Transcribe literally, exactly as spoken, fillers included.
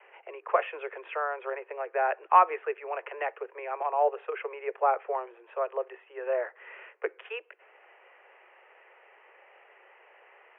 any questions or concerns or anything like that. And obviously, if you want to connect with me, I'm on all the social media platforms, and so I'd love to see you there. But keep